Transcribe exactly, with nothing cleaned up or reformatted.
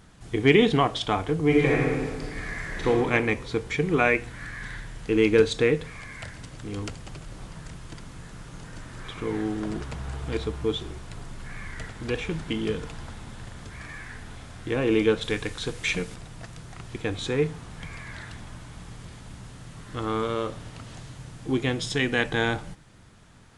If it is not started, we can throw an exception like illegal state. New throw, I suppose there should be a yeah illegal state exception, you can say. Uh, we can say that uh,